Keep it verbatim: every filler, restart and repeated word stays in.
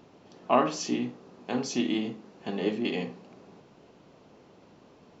R C M C E and A V A